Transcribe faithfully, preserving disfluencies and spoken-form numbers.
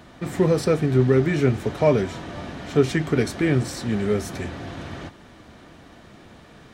threw herself into revision for college so she could experience university.